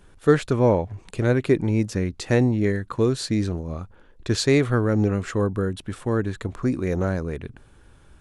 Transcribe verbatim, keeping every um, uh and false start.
First of all, Connecticut needs a ten-year closed season law to save her remnant of shorebirds before it is completely annihilated.